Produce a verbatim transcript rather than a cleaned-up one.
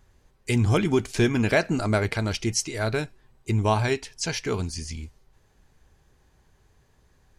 In Hollywood-Filmen retten Amerikaner stets die Erde, in Wahrheit zerstören sie sie.